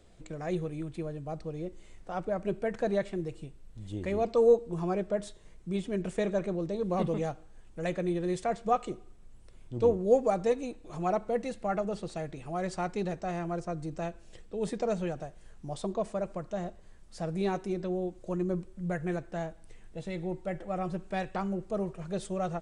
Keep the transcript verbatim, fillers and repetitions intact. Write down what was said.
की लड़ाई हो रही है, ऊंची आवाज़ में बात हो रही है, तो आप अपने पेट का रिएक्शन देखिए। कई बार तो वो हमारे पेट्स बीच में इंटरफेयर करके बोलते हैं कि बहुत हो गया, लड़ाई करनी चाहिए, स्टार्ट्स बार्किंग। तो वो बात है कि हमारा पेट is part of the society, हमारे साथ ही रहता है, हमारे साथ जीता है, तो उसी तरह से हो जाता है। मौसम का फ़र्क पड़ता है, सर्दियाँ आती हैं तो वो कोने में बैठने लगता है, जैसे एक वो पेट आराम से पैर टांग ऊपर उठा के सो रहा था,